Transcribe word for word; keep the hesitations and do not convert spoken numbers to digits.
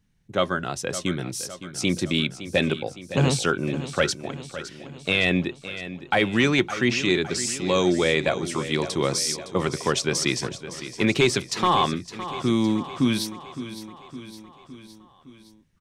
govern us as humans seem to be bendable at a certain price point. And I really appreciated the slow way that was revealed to us over the course of this season. In the case of Tom, who who's